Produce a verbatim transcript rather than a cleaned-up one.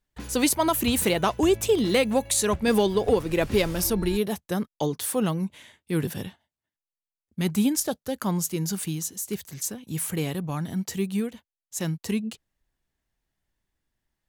Så hvis man har fri fredag og i tillegg vokser opp med vold og overgrep hjemme, så blir dette en alt for lang juleferie. Med din støtte kan Stine Sofies stiftelse gi flere barn en trygg jul. Send trygg